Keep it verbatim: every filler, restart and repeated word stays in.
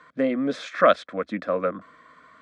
They mistrust what you tell them.